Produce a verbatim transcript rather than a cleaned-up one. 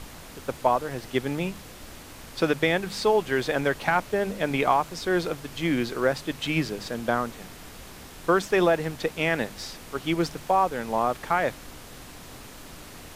that the Father has given me?" So the band of soldiers and their captain and the officers of the Jews arrested Jesus and bound him. First they led him to Annas, for he was the father-in-law of Caiaphas.